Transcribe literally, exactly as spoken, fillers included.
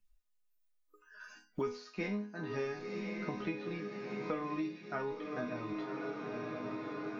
with skin and hair completely, thoroughly out and out.